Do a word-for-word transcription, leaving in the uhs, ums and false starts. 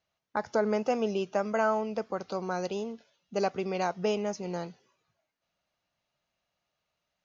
Actualmente milita en Brown de Puerto Madryn de la Primera B Nacional.